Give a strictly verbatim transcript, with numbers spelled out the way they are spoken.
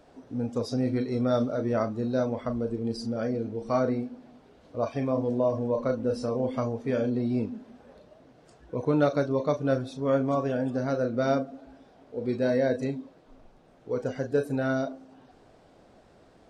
من تصنيف الإمام أبي عبد الله محمد بن إسماعيل البخاري رحمه الله وقدس روحه في عليين. وكنا قد وقفنا في الأسبوع الماضي عند هذا الباب وبداياته، وتحدثنا